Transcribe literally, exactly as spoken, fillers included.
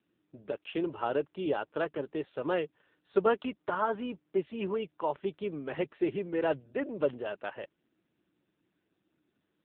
दक्षिण भारत की यात्रा करते समय सुबह की ताज़ी पिसी हुई कॉफी की महक से ही मेरा दिन बन जाता है।